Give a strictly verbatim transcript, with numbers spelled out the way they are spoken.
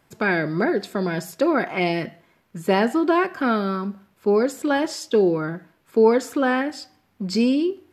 inspired merch from our store at zazzle.com forward slash store forward slash G